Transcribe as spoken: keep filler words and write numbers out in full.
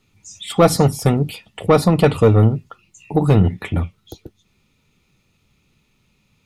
soixante-cinq trois cent quatre-vingts Orincles